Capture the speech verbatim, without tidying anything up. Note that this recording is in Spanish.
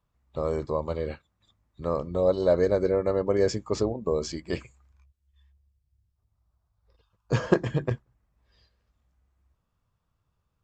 No, de todas maneras. No, no vale la pena tener una memoria de cinco segundos, así que